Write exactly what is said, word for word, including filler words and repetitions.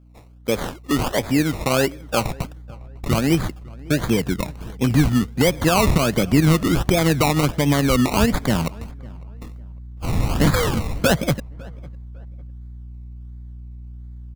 das ist auf jeden Fall erst noch nicht passiert über. Und diesen letzten Ausschalter, den hätte ich gerne damals bei meiner Nummer eins gehabt.